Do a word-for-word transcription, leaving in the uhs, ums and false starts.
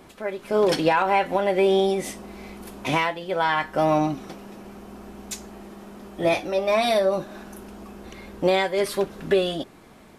It's pretty cool. Do y'all have one of these? How do you like them? Let me know. Now this will be